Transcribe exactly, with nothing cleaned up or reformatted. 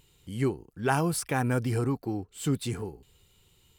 यो लाओसका नदीहरूको सूची हो।